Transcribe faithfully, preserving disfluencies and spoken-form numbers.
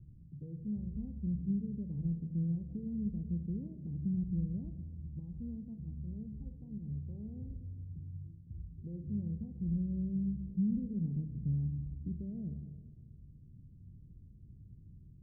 내쉬면서 등 둥글게 말아주세요. 고양이 자세고요. 마지막이에요. 마시면서 가슴을 활짝 열고 내쉬면서 등을 둥글게 말아주세요. 이제